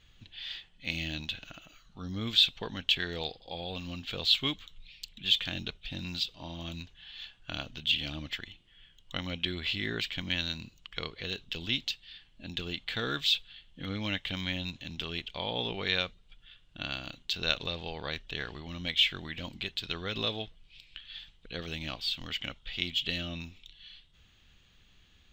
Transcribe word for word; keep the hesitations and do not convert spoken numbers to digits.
and uh, remove support material all in one fell swoop. It just kind of depends on uh, the geometry. What I'm going to do here is come in and go edit, delete, and delete curves, and we want to come in and delete all the way up uh, to that level right there. We want to make sure we don't get to the red level, but everything else. And we're just going to page down